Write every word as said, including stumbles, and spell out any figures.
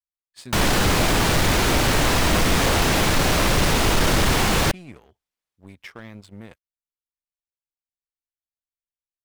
Since we feel, we transmit.